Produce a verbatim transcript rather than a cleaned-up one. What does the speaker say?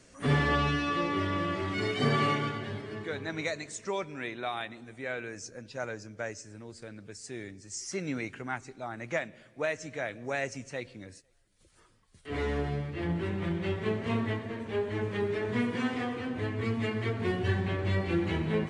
Good, and then we get an extraordinary line in the violas and cellos and basses and also in the bassoons, a sinewy chromatic line. Again, where's he going? Where's he taking us?